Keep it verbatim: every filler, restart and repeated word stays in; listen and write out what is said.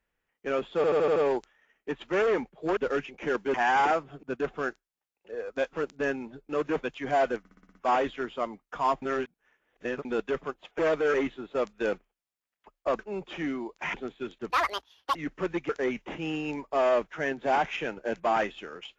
You know, so it's very important that urgent care business have the different, uh, that than no different that you had advisors. I'm confident in the different phases of the of to businesses development. You put together a team of transaction advisors